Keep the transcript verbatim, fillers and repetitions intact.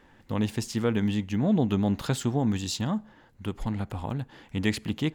Dans les festivals de musique du monde, on demande très souvent aux musiciens de prendre la parole et d'expliquer